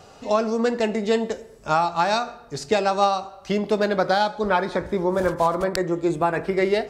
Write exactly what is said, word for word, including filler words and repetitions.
All women contingent आया। इसके अलावा थीम तो मैंने बताया आपको, नारी शक्ति वुमेन एम्पावरमेंट है जो कि इस बार रखी गई है।